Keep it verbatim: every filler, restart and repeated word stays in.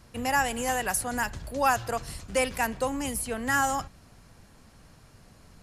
Primera avenida de la zona cuatro del cantón mencionado.